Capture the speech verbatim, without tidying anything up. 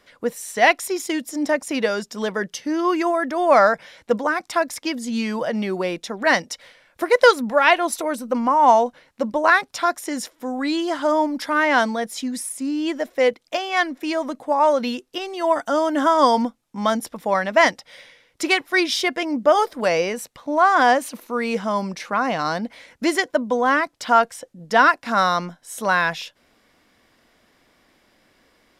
With sexy suits and tuxedos delivered to your door, the Black Tux gives you a new way to rent. Forget those bridal stores at the mall. The Black Tux's free home try-on lets you see the fit and feel the quality in your own home months before an event. To get free shipping both ways, plus free home try-on, visit theblack tux dot com slash